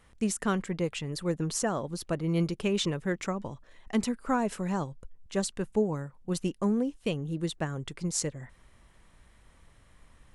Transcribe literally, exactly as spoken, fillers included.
These contradictions were themselves but an indication of her trouble, and her cry for help, just before, was the only thing he was bound to consider.